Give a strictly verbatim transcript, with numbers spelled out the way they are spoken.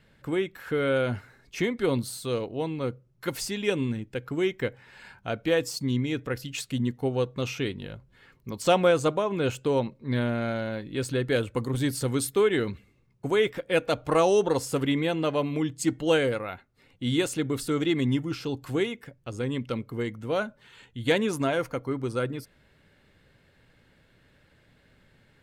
Quake Champions, он ко вселенной-то Quake опять не имеет практически никакого отношения. Но самое забавное, что, э, если опять же погрузиться в историю, Quake — это прообраз современного мультиплеера. И если бы в свое время не вышел Quake, а за ним там Quake два, я не знаю, в какой бы заднице